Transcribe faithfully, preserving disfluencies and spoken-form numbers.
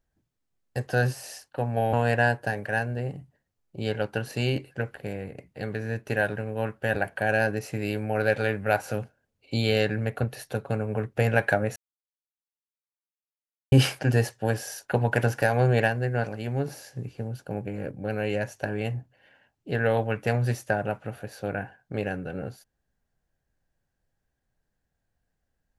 Entonces, como no era tan grande y el otro sí, lo que en vez de tirarle un golpe a la cara, decidí morderle el brazo y él me contestó con un golpe en la cabeza. Y después como que nos quedamos mirando y nos reímos, dijimos como que bueno, ya está bien. Y luego volteamos y estaba la profesora mirándonos.